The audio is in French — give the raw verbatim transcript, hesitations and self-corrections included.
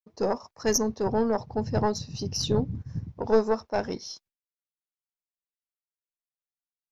auteurs présenteront leur conférence fiction Revoir Paris.